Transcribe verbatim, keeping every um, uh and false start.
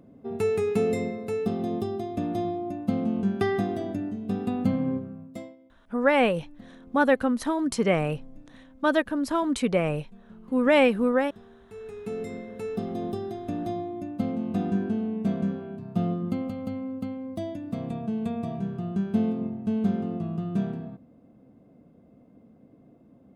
Hooray! Mother comes home today. Mother comes home today. Hooray, hooray!